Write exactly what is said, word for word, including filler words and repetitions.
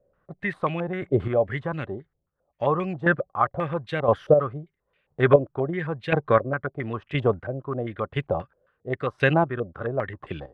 ପରବର୍ତ୍ତୀ ସମୟରେ ଏହି ଅଭିଯାନରେ ଔରଙ୍ଗଜେବ ଆଠ ହଜାର ଅଶ୍ୱାରୋହୀ ଏବଂ କୋଡ଼ିଏ ହଜାର କର୍ଣ୍ଣାଟକୀ ମୁଷ୍ଟିଯୋଦ୍ଧାଙ୍କୁ ନେଇ ଗଠିତ ଏକ ସେନା ବିରୁଦ୍ଧରେ ଲଢ଼ିଥିଲେ।